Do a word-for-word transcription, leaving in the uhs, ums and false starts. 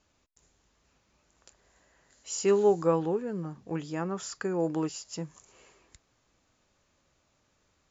село головино ульяновской области